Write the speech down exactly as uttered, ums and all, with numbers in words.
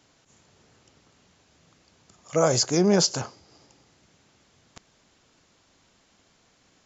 райское место